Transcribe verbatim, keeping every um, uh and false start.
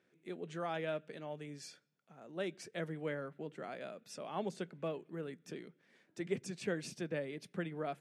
it will dry up, and all these uh, lakes everywhere will dry up. So I almost took a boat, really, to, to get to church today. It's pretty rough